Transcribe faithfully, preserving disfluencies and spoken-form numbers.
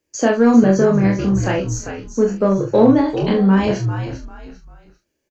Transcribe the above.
several Mesoamerican sites, with both Olmec and Maya